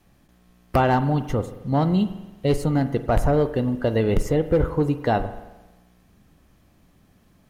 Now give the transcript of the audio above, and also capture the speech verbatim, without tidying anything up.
Para muchos, Moni es un antepasado que nunca debe ser perjudicado.